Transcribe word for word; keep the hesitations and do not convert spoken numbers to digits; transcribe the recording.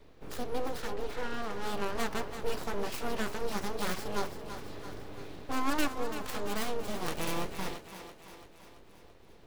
เซตนี่มันครั้งที่ห้าแล้วไงแล้วเราก็มีคนมาช่วยเราตั้งเยอะตั้งแยะคือเราเราว่าเราคงทำไม่ได้จริงๆหรอกแก